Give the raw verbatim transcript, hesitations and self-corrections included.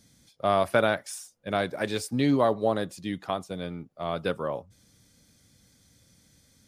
uh, FedEx, and I I just knew I wanted to do content in uh, DevRel.